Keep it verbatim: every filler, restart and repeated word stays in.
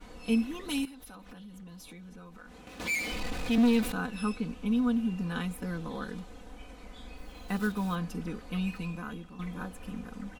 And he may have felt that his ministry was over. He may have thought, how can anyone who denies their Lord ever go on to do anything valuable in God's kingdom?